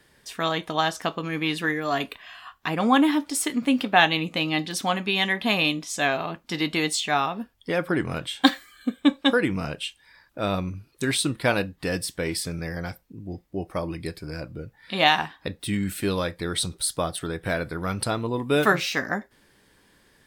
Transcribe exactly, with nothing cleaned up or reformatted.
For like the last couple movies where you're like, I don't want to have to sit and think about anything. I just want to be entertained. So did it do its job? Yeah, pretty much. pretty much. Um, there's some kind of dead space in there, and I we'll, we'll probably get to that. But yeah, I do feel like there were some spots where they padded their runtime a little bit. For sure.